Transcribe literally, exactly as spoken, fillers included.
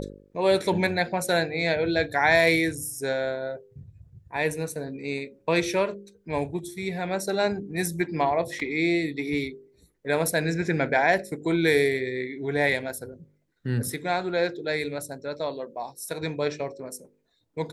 هو يطلب منك مثلا ايه، هيقول لك عايز آه، عايز مثلا ايه باي شارت موجود فيها مثلا نسبة معرفش ايه لايه، لو مثلا نسبة المبيعات في كل ولاية مثلا، بس امم. يكون عدد ولايات قليل مثلا ثلاثة ولا أربعة، تستخدم باي شارت مثلا. ممكن